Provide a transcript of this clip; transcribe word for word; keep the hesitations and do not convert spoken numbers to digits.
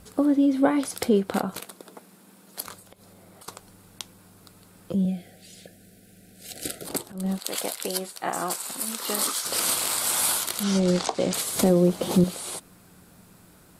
Oh, these rice paper. Yes. I'm going to get these out and just move this so we can